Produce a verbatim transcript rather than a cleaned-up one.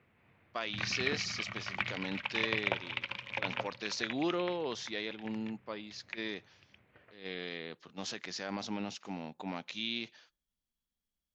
países, específicamente el transporte es seguro, o si hay algún país que, eh, pues no sé, que sea más o menos como, como aquí,